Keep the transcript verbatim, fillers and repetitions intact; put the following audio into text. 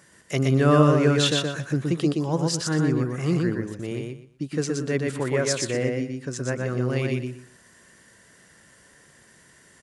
And you know, Alyosha, I've been thinking all this time you were angry with me because of the day before yesterday, because of that young lady.